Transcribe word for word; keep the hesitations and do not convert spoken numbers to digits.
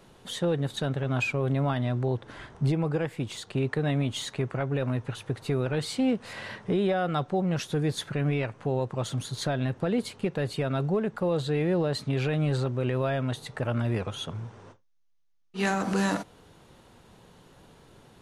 Сегодня в центре нашего внимания будут демографические, экономические проблемы и перспективы России. И я напомню, что вице-премьер по вопросам социальной политики Татьяна Голикова заявила о снижении заболеваемости коронавирусом. Я бы